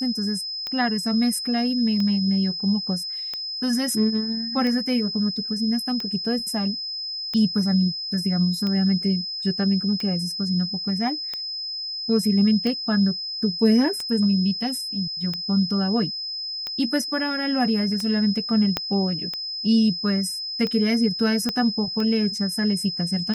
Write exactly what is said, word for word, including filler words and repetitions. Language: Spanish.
Entonces, claro, esa mezcla ahí me, me, me dio como cosa. Entonces, por Mm, eso te digo, como tú cocinas tan poquito de sal, y pues a mí, pues digamos, obviamente, yo también como que a veces cocino poco de sal, posiblemente cuando tú puedas, pues me invitas y yo con toda voy. Y pues por ahora lo haría yo solamente con el pollo. Y pues te quería decir, tú a eso tampoco le echas salecita, ¿cierto?